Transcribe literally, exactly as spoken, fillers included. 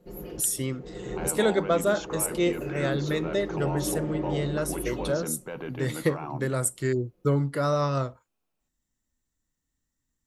Sí, es que lo que pasa es que realmente no me sé muy bien las fechas de, de las que son cada,